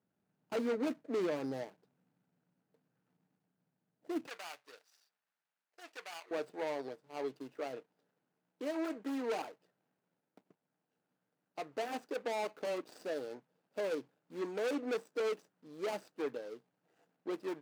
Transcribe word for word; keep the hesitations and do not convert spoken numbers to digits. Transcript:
Are you with me on that? Think about this. Think about what's wrong with how we teach writing. It would be like a basketball coach saying, hey, you made mistakes yesterday with your